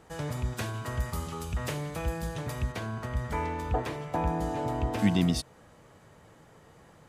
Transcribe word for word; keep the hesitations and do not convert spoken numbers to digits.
Une émission